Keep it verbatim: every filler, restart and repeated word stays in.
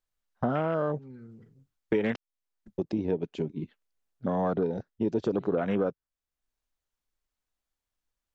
हाँ, हम्म। पेरेंट्स होती है बच्चों की। और ये तो चलो पुरानी हम्म। बात।